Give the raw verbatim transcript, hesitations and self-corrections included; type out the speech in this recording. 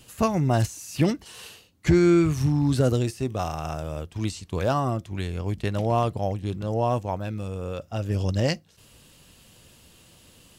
formation que vous adressez bah, à tous les citoyens, hein, tous les Ruthénois, Grands Ruthénois, voire même euh, Aveyronais.